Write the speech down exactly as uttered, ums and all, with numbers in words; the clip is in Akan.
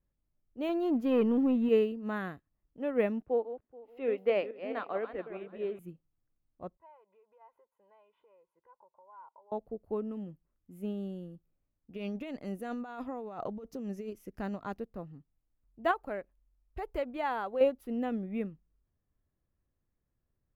n'enyi gyee ne ho yie ma ne werɛ mpo firi dɛ na ɔrepɛ biribi ezi. Ɔpɛɛ dua bi ase tena ehwɛ sika kɔkɔɔ a ɔwɔ kokoo no mu zii. Dwendwen nzɛmba ahorow a obotum dze sika no atotɔ ho. Da kor, pɛtɛ bi a woetu nam wim